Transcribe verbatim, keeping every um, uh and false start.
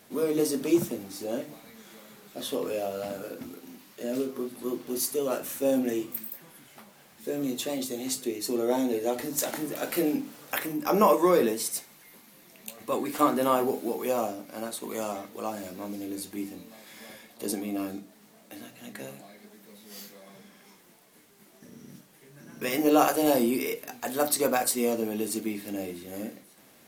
We're Elizabethans, you know. That's what we are. Like, you know, we're, we're, we're still like firmly, firmly entrenched in history. It's all around us. I can, I can, I can, I can. I'm not a royalist, but we can't deny what what we are, and that's what we are. Well, I am. I'm an Elizabethan. Doesn't mean I'm. Is that gonna go? But in the, I don't know. You, I'd love to go back to the other Elizabethan age, you know.